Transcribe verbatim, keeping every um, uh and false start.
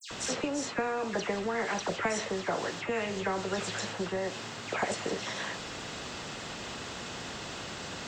The things found, but they weren't at the prices that were good. You know, I was looking for some good prices.